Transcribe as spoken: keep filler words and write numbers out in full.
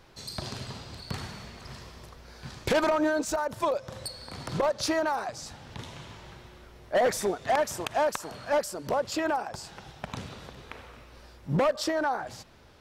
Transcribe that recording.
Pivot on your inside foot. Butt, chin, eyes. Excellent, excellent, excellent, excellent. Butt, chin, eyes. Butt, chin, eyes.